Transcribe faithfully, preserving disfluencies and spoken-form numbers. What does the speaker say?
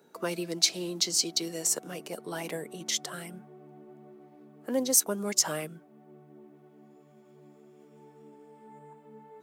It might even change as you do this. It might get lighter each time. And then just one more time.